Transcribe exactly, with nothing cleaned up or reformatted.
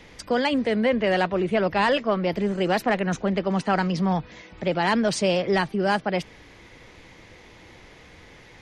con la intendente de la policía local, con Beatriz Rivas, para que nos cuente cómo está ahora mismo preparándose la ciudad para este